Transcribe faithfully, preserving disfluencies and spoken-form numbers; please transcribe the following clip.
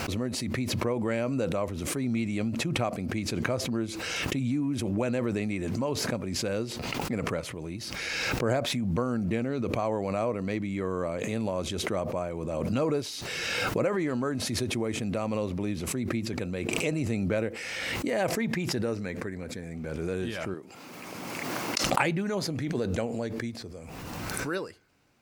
It's an emergency pizza program that offers a free medium, two-topping pizza to customers to use whenever they need it. Most, the company says in a press release. Perhaps you burned dinner, the power went out, or maybe your uh, in-laws just dropped by without notice. Whatever your emergency situation, Domino's believes a free pizza can make anything better. Yeah, free pizza does make pretty much anything better. That is yeah. true. I do know some people that don't like pizza, though. Really?